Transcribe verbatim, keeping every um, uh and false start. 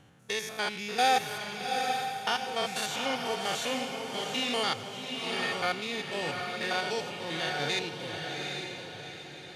estabilidad, actualización, formación continua y mejoramiento pedagógico y académico.